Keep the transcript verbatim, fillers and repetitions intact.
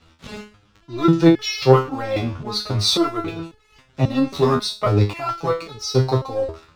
Ludwig's short reign was conservative and influenced by the Catholic encyclical